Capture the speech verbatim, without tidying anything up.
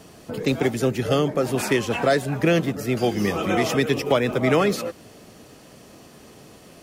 que tem previsão de rampas, ou seja, traz um grande desenvolvimento. O investimento é de quarenta milhões.